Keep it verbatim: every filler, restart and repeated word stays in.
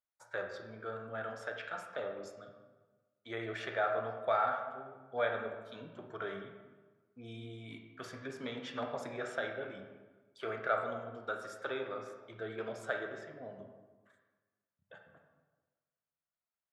castelos, se não me engano, não eram sete castelos, né? E aí eu chegava no quarto, ou era no quinto, por aí, e eu simplesmente não conseguia sair dali. Que eu entrava no mundo das estrelas, e daí eu não saía desse mundo.